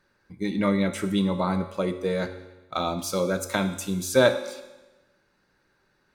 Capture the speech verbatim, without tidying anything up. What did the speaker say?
You know, you have Trevino behind the plate there. Um, so that's kind of the team set.